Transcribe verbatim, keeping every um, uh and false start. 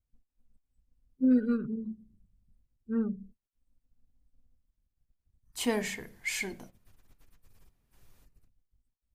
嗯嗯嗯嗯，确实是的。